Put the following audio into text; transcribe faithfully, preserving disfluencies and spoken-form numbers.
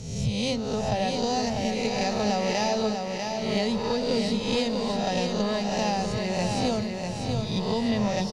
para toda la gente que ha colaborado y ha dispuesto su tiempo para toda esta celebración y conmemoración.